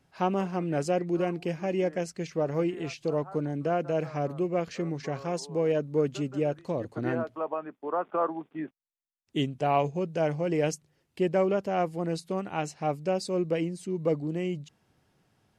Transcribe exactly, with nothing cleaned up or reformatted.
همه هم نظر بودند که هر یک از کشورهای اشتراک کننده در هر دو بخش مشخص باید با جدیت کار کنند. این تعهد در حالی است که دولت افغانستان از هفده سال به این سو به گونه